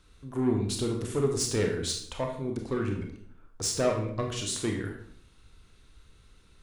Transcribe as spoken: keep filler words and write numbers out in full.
A groom stood at the foot of the stairs, talking with the clergyman, a stout and unctuous figure.